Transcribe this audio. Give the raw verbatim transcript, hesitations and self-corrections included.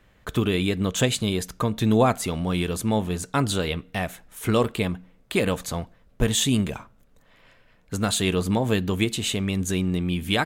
który jednocześnie jest kontynuacją mojej rozmowy z Andrzejem F. Florkiem, kierowcą Pershinga. Z naszej rozmowy dowiecie się między innymi w jaki